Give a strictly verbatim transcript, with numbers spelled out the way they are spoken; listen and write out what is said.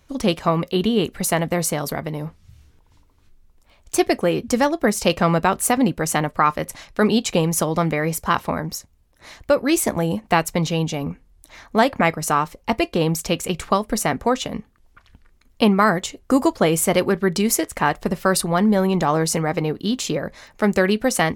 will take home eighty-eight percent of their sales revenue. Typically, developers take home about seventy percent of profits from each game sold on various platforms. But recently, that's been changing. Like Microsoft, Epic Games takes a twelve percent portion. In March, Google Play said it would reduce its cut for the first one million dollars in revenue each year from thirty percent